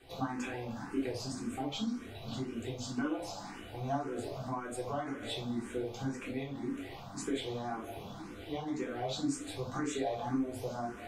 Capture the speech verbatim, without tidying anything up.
to maintain ecosystem function, keeping things in balance. And the other is it provides a great opportunity for the Perth community, especially our younger generations, to appreciate animals that are